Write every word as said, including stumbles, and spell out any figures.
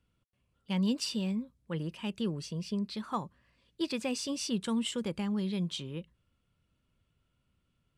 两年前，我离开第五行星之后，一直在星系中枢的单位任职。